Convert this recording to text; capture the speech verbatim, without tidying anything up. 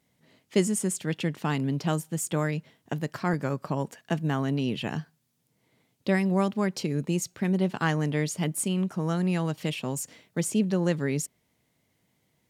Physicist Richard Feynman tells the story of the cargo cult of Melanesia. During World War Two, these primitive islanders had seen colonial officials receive deliveries